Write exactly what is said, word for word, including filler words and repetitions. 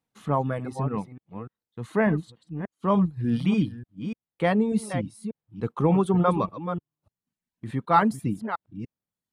from medicine rumor. So friends, from Lee, can you see the chromosome number? If you can't see,